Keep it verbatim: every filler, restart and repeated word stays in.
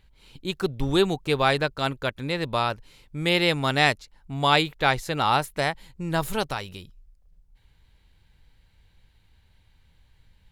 इक दुए मुक्केबाज दा कन्न कट्टने दे बाद मेरे मनै च माइक टायसन आस्तै नफरत आई गेई।